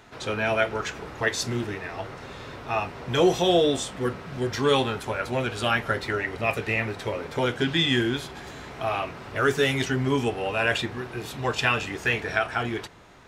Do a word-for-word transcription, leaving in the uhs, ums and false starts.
So now that works quite smoothly now. Um, no holes were, were drilled in the toilet. That's one of the design criteria, was not to damage the toilet. The toilet could be used. Um, everything is removable. That actually is more challenging than you think. To how, how do you